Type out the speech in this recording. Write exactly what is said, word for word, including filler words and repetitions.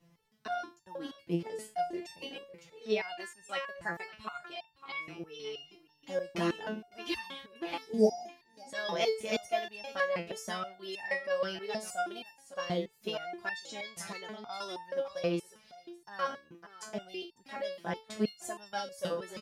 um, the week because of their training. Their training. Yeah, this was like the perfect pocket, and we, we got them. We got them. Yeah. So it's it's gonna be a fun episode. We are going. We got so many fun fan questions, kind of all over the place. Um, and we, we kind of like tweaked some of them, so it was a